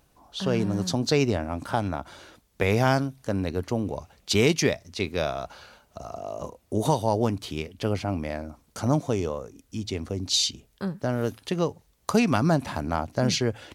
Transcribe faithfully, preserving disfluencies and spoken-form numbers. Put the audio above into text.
所以那个从这一点上看呢，北韩跟那个中国解决这个呃无核化问题这个上面可能会有意见分歧，嗯，但是这个可以慢慢谈呐、啊。但是